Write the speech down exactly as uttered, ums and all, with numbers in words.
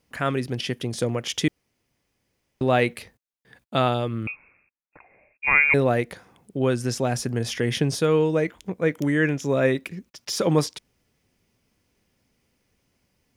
comedy's been shifting so much too. Like, um, like, was this last administration so like like weird? And it's like it's almost